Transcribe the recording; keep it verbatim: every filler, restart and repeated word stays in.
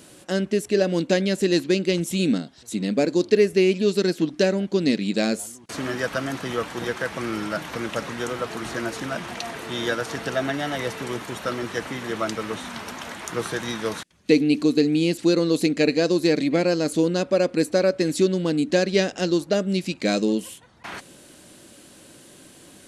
antes que la montaña se les venga encima. Sin embargo, tres de ellos resultaron con heridas. Inmediatamente yo acudí acá con, la, con el patrullero de la Policía Nacional y a las siete de la mañana ya estuve justamente aquí llevando los, los heridos. Técnicos del M I E S fueron los encargados de arribar a la zona para prestar atención humanitaria a los damnificados.